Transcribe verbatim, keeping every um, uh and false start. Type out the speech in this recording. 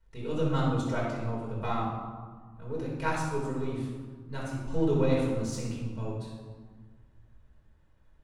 The other man was dragged in over the bow, and with a gasp of relief, Natty pulled away from the sinking boat.